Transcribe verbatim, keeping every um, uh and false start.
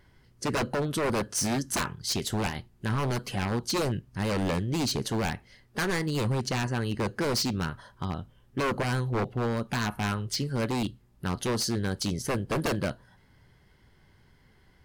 这个工作的职掌写出来，然后呢条件还有能力写出来，当然你也会加上一个个性嘛，啊，乐观、活泼、大方、亲和力，然后做事呢谨慎等等的。